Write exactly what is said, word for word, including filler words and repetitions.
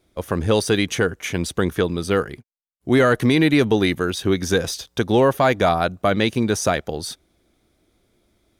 from Hill City Church in Springfield, Missouri. We are a community of believers who exist to glorify God by making disciples